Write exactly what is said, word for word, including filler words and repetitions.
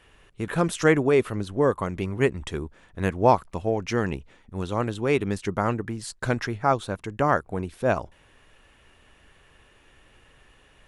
He had come straight away from his work on being written to, and had walked the whole journey, and was on his way to Mister Bounderby's country house after dark when he fell.